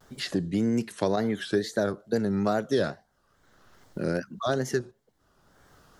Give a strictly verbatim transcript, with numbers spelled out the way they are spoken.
işte binlik falan yükselişler dönemi vardı ya. E, maalesef